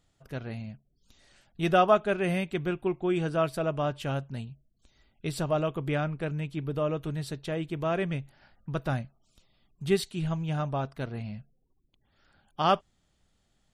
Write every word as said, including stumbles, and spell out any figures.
کر رہے ہیں. یہ دعویٰ کر رہے ہیں کہ بالکل کوئی ہزار سالہ بادشاہت نہیں. اس حوالہ کو بیان کرنے کی بدولت انہیں سچائی کے بارے میں بتائیں جس کی ہم یہاں بات کر رہے ہیں. آپ